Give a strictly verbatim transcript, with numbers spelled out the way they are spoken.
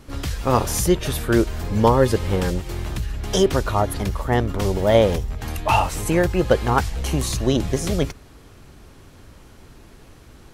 Oh, citrus fruit, marzipan, apricots, and creme brulee. Oh, syrupy but not too sweet. This is only